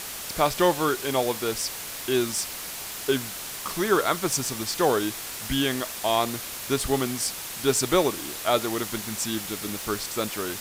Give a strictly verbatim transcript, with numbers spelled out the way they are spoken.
Passed over in all of this is a clear emphasis of the story being on this woman's disability, as it would have been conceived of in the first century,